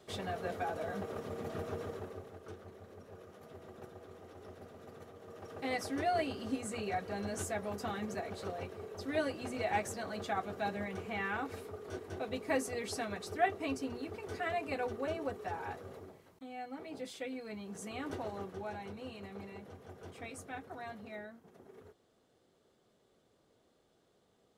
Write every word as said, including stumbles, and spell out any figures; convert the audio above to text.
of the feather. And it's really easy, I've done this several times actually, it's really easy to accidentally chop a feather in half, but because there's so much thread painting, you can kind of get away with that. And let me just show you an example of what I mean. I'm going to trace back around here.